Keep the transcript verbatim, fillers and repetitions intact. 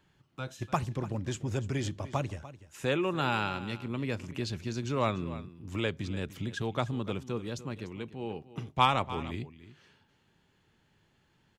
Υπάρχει προπονητής που δεν βρίζει παπάρια. Θέλω να. Μια και μιλάμε για αθλητικές ευχές, δεν ξέρω αν βλέπεις Netflix. Εγώ κάθομαι το τελευταίο διάστημα και βλέπω πάρα πολύ.